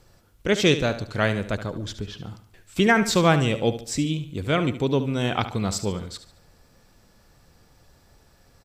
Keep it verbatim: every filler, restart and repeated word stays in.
Prečo je táto krajina taká úspešná? Financovanie obcí je veľmi podobné ako na Slovensku.